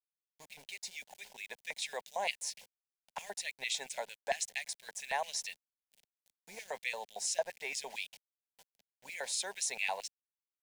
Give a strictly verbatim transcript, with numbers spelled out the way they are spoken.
who can get to you quickly to fix your appliance. Our technicians are the best experts in Alliston. We are available seven days a week. We are servicing Alliston.